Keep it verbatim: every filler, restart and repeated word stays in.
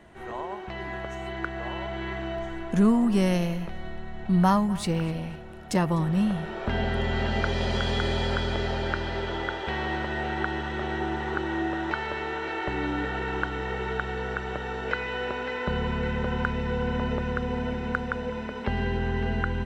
روی موج جوانی.